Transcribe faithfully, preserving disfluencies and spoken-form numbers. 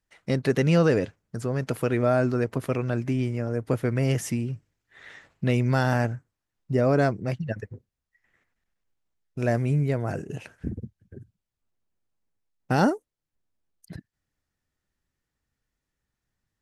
Entretenido de ver. En su momento fue Rivaldo, después fue Ronaldinho, después fue Messi, Neymar, y ahora, imagínate, Lamine Yamal. ¿Ah?